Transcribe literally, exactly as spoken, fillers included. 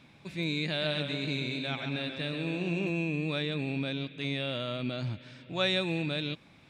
في هذه لعنة ويوم القيامة ويوم القيامة